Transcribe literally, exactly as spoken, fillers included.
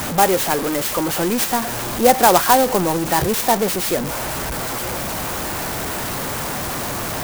varios álbumes como solista y ha trabajado como guitarrista de sesión.